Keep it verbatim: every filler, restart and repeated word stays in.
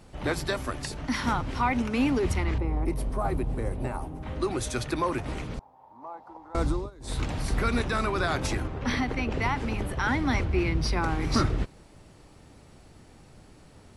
There's a difference. Uh, pardon me, Lieutenant Baird. It's Private Baird now. Loomis just demoted me. My congratulations. Couldn't have done it without you. I think that means I might be in charge. Huh.